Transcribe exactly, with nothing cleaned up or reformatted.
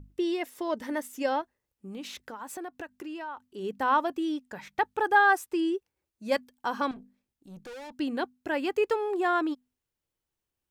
P F O धनस्य निष्कासनप्रक्रिया एतावती कष्टप्रदा अस्ति यत् अहम् इतोपि न प्रयतितुं यामि।